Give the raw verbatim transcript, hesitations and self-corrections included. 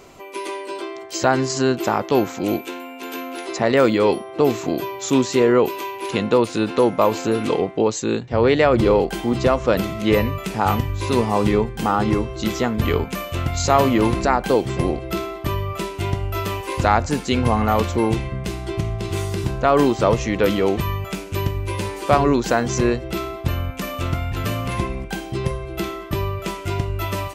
三丝炸豆腐，材料有豆腐、素蟹肉、甜豆丝、豆包丝、萝卜丝。调味料有胡椒粉、盐、糖、素蚝油、麻油及酱油。烧油炸豆腐，炸至金黄捞出，倒入少许的油，放入三丝。